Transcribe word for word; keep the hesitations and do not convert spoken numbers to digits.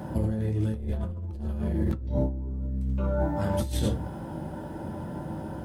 already late and I'm tired. I'm so